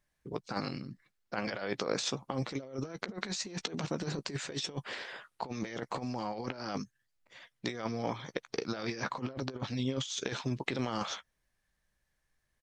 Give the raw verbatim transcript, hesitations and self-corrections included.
algo tan, tan grave y todo eso. Aunque la verdad creo que sí estoy bastante satisfecho con ver cómo ahora, digamos, eh, la vida escolar de los niños es un poquito más,